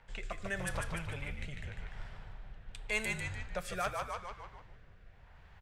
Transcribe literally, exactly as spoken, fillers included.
कि अपने मुस्तक़बिल के लिए ठीक है। इन तफसीलात